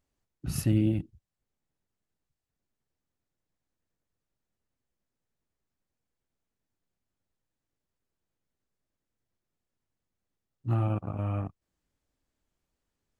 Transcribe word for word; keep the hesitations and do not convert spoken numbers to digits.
Sim, ah,